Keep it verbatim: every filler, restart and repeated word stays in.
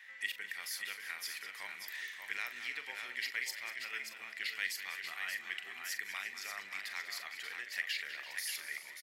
Ich bin Carsten Löpp, herzlich willkommen. Wir laden jede Woche Gesprächspartnerinnen und Gesprächspartner ein, mit uns gemeinsam die tagesaktuelle Textstelle auszulegen.